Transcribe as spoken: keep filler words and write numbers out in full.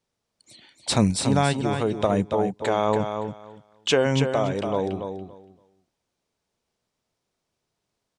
陳師奶要去大埔滘張大路